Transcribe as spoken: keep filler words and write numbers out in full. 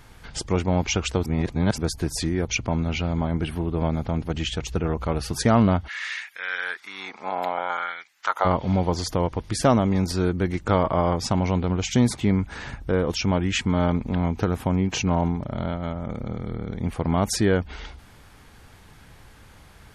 z prośbą o przekształcenie inwestycji. Ja przypomnę, że mają być wybudowane tam dwadzieścia cztery lokale socjalne i taka umowa została podpisana między B G K a samorządem leszczyńskim. Otrzymaliśmy telefoniczną informację